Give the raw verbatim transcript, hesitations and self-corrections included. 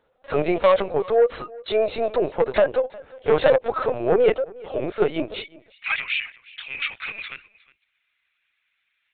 曾经发生过多次惊心动魄的战斗，留下了不可磨灭的红色印记。它就是桐树坑村。